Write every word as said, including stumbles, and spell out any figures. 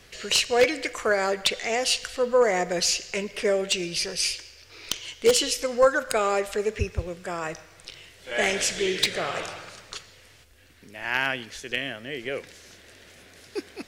persuaded the crowd to ask for Barabbas and kill Jesus. This is the word of God for the people of God. Thanks, Thanks be to God. Now you can sit down. There you go.